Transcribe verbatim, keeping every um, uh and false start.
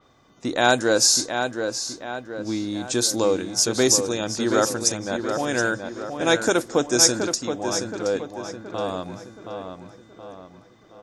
the address, the address, the address we just loaded. So basically, I'm dereferencing that pointer, and I could have put this into T one, but um, um,